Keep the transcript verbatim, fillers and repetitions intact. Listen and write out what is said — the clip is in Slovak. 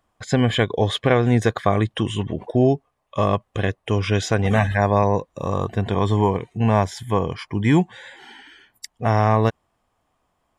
Chceme však ospravedlniť za kvalitu zvuku, pretože sa nenahrával tento rozhovor u nás v štúdiu, ale